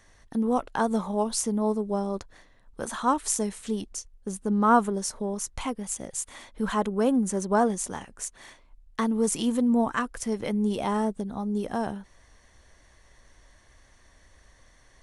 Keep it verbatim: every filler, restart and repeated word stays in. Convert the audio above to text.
And what other horse in all the world was half so fleet as the marvellous horse Pegasus, who had wings as well as legs, and was even more active in the air than on the earth?